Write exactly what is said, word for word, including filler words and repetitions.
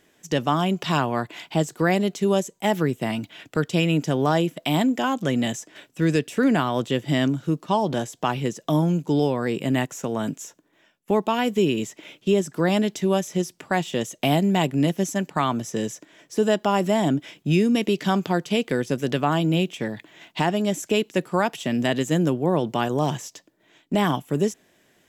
His divine power has granted to us everything pertaining to life and godliness through the true knowledge of Him who called us by His own glory and excellence. For by these He has granted to us His precious and magnificent promises, so that by them you may become partakers of the divine nature, having escaped the corruption that is in the world by lust. Now, for this